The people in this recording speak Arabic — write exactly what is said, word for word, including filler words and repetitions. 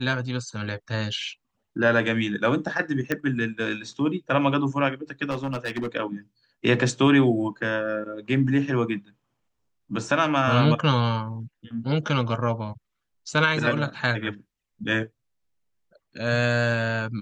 اللعبة دي بس ما لعبتهاش. لا لا، جميله. لو انت حد بيحب ال- ال- الستوري، طالما جادو فور عجبتك كده، اظن هتعجبك قوي يعني. هي كستوري وكجيم بلاي حلوه جدا. بس انا انا ما, ما... ممكن أ... ممكن اجربها. بس انا عايز لا اقول لك لا، حاجة. هتعجبك. لا. آه...